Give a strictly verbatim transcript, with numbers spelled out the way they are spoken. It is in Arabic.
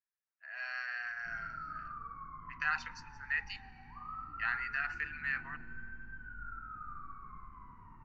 آه بتاع شخص سنسناتي، يعني ده فيلم برضه